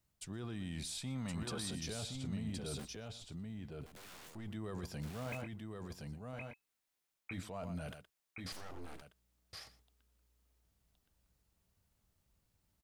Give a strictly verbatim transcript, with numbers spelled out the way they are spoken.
It's really seeming it's really to suggest to me to that suggest to me that we do everything right. We do everything right. We flatten that. We flatten that.